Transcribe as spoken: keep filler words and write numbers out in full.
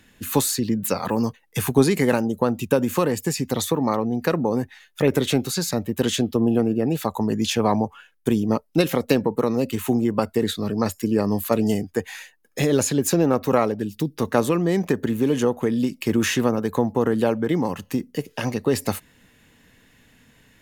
fossilizzarono e fu così che grandi quantità di foreste si trasformarono in carbone fra i trecentosessanta e i trecento milioni di anni fa, come dicevamo prima. Nel frattempo però non è che i funghi e i batteri sono rimasti lì a non fare niente. E la selezione naturale, del tutto casualmente, privilegiò quelli che riuscivano a decomporre gli alberi morti, e anche questa